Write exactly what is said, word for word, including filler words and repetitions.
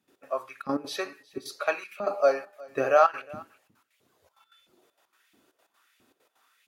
of the council is Khalifa al-Dhahrani.